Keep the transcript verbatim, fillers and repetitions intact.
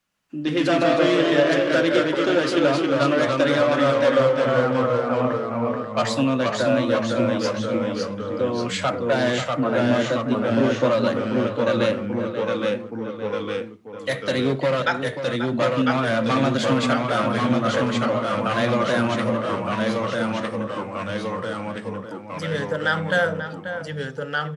দেখি জানুয়ারি এক তারিখে করতে যাচ্ছিলাম, জানুয়ারি এক তারিখে আমার আমার পার্সোনাল একটা তো সাতটায় মানে নয়টার দিকে করা যায়, এক তারিখেও করা এক তারিখেও বাংলাদেশ সময় সাতটা, বাংলাদেশ সময় সাতটা এগারোটায় আমার এগারোটায় আমার এগারোটায় আমার এগারোটায় আমার নামটা নামটা নাম